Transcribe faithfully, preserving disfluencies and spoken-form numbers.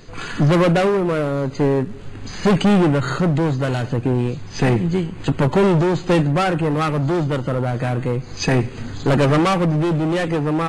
زبداو ما چې سکی د خود دوست د لاسه کوي صحیح جی چې په کوم دوست اعتبار کې نو هغه دوست در سره دا کار کوي صحیح لکه زما خو د دې دنیا کې زما